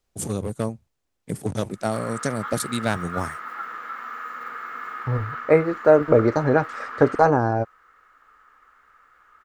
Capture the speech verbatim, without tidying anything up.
Phù hợp hay không? Nếu phù hợp thì tao chắc là tao sẽ đi làm ở ngoài. Ừ. Ê, tao, bởi vì tao thấy là thực ra là